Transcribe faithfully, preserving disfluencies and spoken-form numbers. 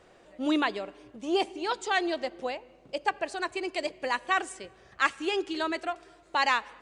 muy mayor. dieciocho años después, estas personas tienen que desplazarse a cien kilómetros para